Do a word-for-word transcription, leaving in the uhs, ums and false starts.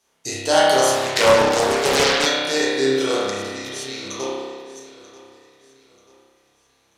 Está clasificado provisionalmente dentro del Distrito cinco.